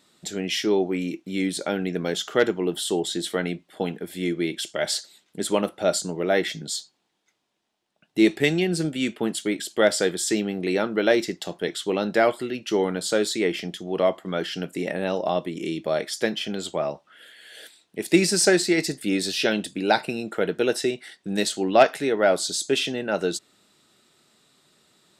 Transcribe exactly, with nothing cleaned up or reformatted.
to ensure we use only the most credible of sources for any point of view we express is one of personal relations. The opinions and viewpoints we express over seemingly unrelated topics will undoubtedly draw an association toward our promotion of the N L R B E by extension as well. If these associated views are shown to be lacking in credibility, then this will likely arouse suspicion in others